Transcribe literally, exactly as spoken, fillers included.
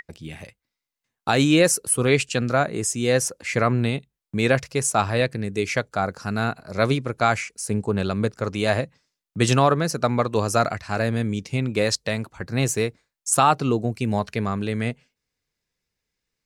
کیا ہے۔ آئی A S Suresh Chandra, a C S شرم نے میرٹھ کے سہایک ندیشک کارخانہ روی پرکاش سنگھ کو نلمبت کر دیا ہے۔ بجنور میں ستمبر دو ہزار اٹھارہ میں میتھین گیس ٹینک پھٹنے سے سات لوگوں کی موت کے معاملے میں